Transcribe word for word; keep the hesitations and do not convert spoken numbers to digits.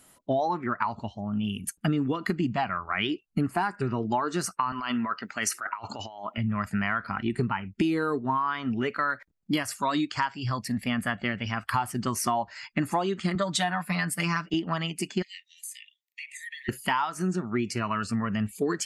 all of your alcohol needs. I mean, what could be better, right? In fact, they're the largest online marketplace for alcohol in North America. You can buy beer, wine, liquor. Yes, for all you Kathy Hilton fans out there, they have Casa del Sol. And for all you Kendall Jenner fans, they have eight one eight Tequila. With thousands of retailers and more than fourteen